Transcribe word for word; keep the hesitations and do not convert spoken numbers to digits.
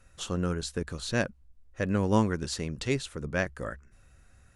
Also noticed that Cosette had no longer the same taste for the back garden.